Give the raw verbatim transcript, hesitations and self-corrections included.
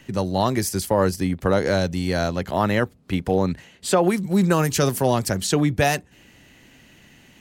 the longest as far as the product, uh, the uh, like on air people, and so we've we've known each other for a long time. So we bet